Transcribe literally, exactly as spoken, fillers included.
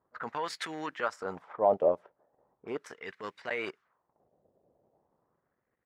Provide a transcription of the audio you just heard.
compose two just in front of it. It will play